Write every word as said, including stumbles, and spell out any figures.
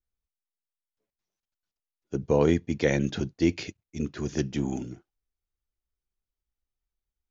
The boy began to dig into the dune.